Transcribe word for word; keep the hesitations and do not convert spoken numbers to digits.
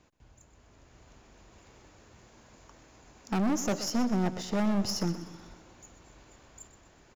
А мы со всеми общаемся.